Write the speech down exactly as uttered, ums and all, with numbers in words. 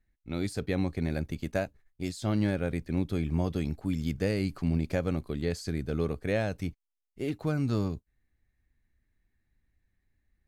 Noi sappiamo che nell'antichità il sogno era ritenuto il modo in cui gli dei comunicavano con gli esseri da loro creati, e quando